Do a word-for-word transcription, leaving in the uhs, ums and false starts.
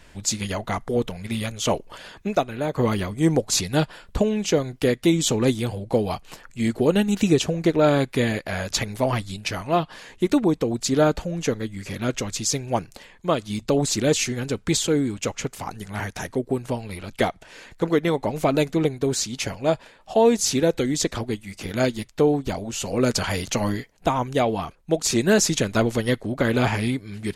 導致嘅油價波動呢啲因素。咁但係咧，佢話由於目前呢通脹嘅基數咧已經好高啊，如果呢呢啲嘅衝擊咧嘅誒情況係延長啦，亦都會導致咧通脹嘅預期咧再次升溫。咁啊，而到時咧儲銀就必須要作出反應咧，係提高官方利率噶。咁佢呢個講法咧，亦都令到市場咧開始咧對於息口嘅預期咧，亦都有所咧就係再擔憂啊。目前呢市場大部分嘅估計咧喺五月